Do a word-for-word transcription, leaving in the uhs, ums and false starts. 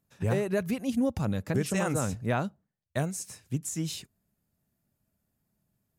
Ja? Äh, das wird nicht nur Panne, kann Wird's ich schon ernst? mal sagen. Ja? Ernst, witzig